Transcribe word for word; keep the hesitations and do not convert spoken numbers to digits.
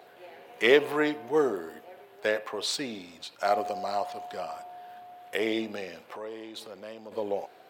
every word that proceeds out of the mouth of God. Amen. Praise the name of the Lord.